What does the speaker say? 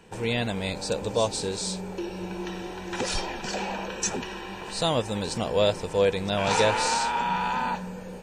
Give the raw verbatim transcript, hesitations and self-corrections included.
Every enemy except the bosses. Some of them it's not worth avoiding though, I guess.